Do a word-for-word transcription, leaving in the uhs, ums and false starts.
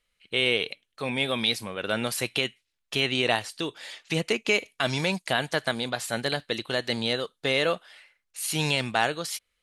eh, conmigo mismo, ¿verdad? No sé qué, qué dirás tú. Fíjate que a mí me encanta también bastante las películas de miedo, pero sin embargo,